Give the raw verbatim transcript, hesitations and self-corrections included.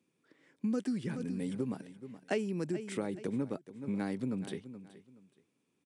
ꯃꯗꯨ ꯌꯥꯝꯅ ꯅꯩꯕ ꯃꯥꯜꯂꯤ꯫ ꯑꯩ ꯃꯗꯨ ꯇ꯭ꯔꯥꯏ ꯇꯧꯅꯕ ꯉꯥꯏꯕ ꯉꯝꯗ꯭ꯔꯦ꯫